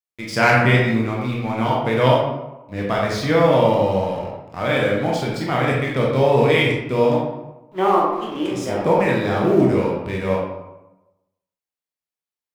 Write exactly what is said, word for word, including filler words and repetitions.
Mensaje de uno mismo, ¿no? Pero me pareció, a ver, hermoso encima haber escrito todo esto. No, que se tome el laburo, pero